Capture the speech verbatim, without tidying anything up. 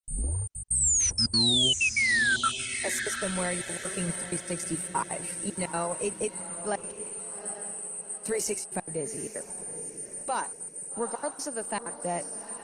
a system where you're working three sixty-five, you know, it, it like three sixty-five days a year. But regardless of the fact that